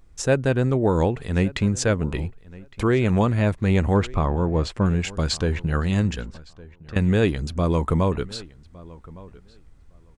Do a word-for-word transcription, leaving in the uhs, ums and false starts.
said that in the world in eighteen seventy, three and one half million horsepower was furnished by stationary engines, ten millions by locomotives.